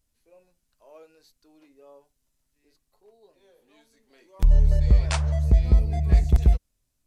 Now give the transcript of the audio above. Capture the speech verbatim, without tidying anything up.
Feel me? All in the studio. It's cool. Yeah, music makes.